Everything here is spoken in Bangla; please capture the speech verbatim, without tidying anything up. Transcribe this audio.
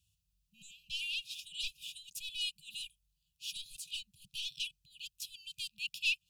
মুম্বাইয়ের সুলভ শৌচালয়গুলোর সহজলভ্যতা আর পরিচ্ছন্নতা দেখে